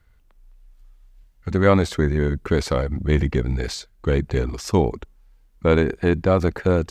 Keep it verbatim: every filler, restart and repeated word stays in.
But to be honest with you, Chris, I haven't really given this a great deal of thought, but it, it does occur